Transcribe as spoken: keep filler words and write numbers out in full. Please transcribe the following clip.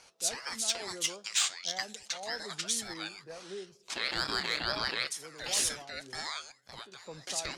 That's the Nile River and all the greenery that lives in the water line is from side to